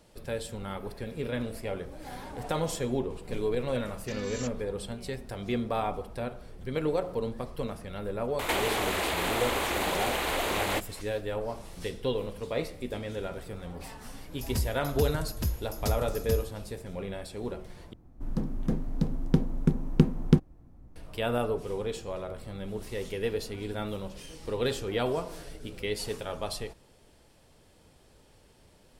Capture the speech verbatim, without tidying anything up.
Esta es una cuestión irrenunciable. Estamos seguros que el Gobierno de la Nación, el Gobierno de Pedro Sánchez, también va a apostar, en primer lugar, por un pacto nacional del agua que es lo que asegura las necesidades de agua de todo nuestro país y también de la región de Murcia. Y que se harán buenas las palabras de Pedro Sánchez en Molina de Segura, que ha dado progreso a la región de Murcia y que debe seguir dándonos progreso y agua, y que ese trasvase